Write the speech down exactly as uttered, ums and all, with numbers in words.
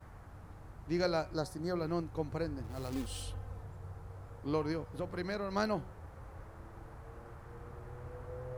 Diga, la, las tinieblas no comprenden a la luz. Gloria a Dios. Eso primero, hermano.